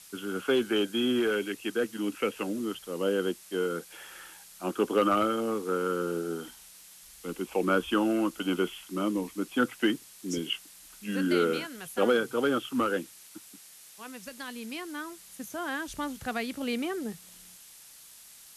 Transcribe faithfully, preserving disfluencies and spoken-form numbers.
j'essaie d'aider euh, le Québec d'une autre façon. Là. Je travaille avec euh, entrepreneurs, euh, un peu de formation, un peu d'investissement. Donc, je me tiens occupé. Mais je plus, vous êtes euh, mines, mais ça... travaille, travaille en sous-marin. Oui, mais vous êtes dans les mines, non? C'est ça, hein? Je pense que vous travaillez pour les mines.